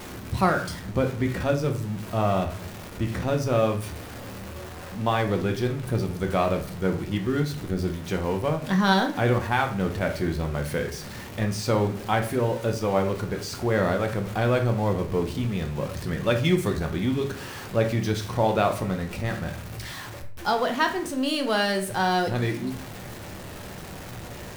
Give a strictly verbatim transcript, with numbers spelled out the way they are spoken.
part. But because of uh, because of my religion, because of the God of the Hebrews, because of Jehovah, uh-huh. I don't have no tattoos on my face. And so I feel as though I look a bit square. I like a I like a more of a bohemian look to me. Like you, for example, you look like you just crawled out from an encampment. Uh, what happened to me was... Uh, Honey,